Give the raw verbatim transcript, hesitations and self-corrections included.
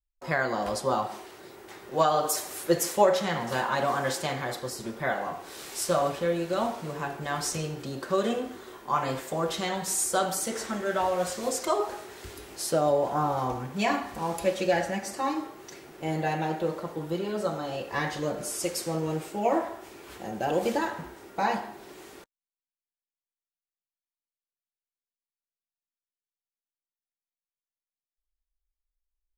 parallel as well. Well, it's it's four channels. I, I don't understand how you're supposed to do parallel. So here you go. You have now seen decoding on a four channel sub six hundred dollar oscilloscope. So um, yeah, I'll catch you guys next time. And I might do a couple videos on my Agilent six one one four. And that'll be that. Bye.